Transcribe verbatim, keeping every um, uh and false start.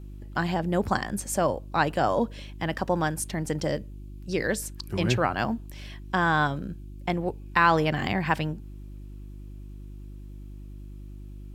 I have no plans. So I go, and a couple months turns into years oh, in right. Toronto. Um, and Allie and I are having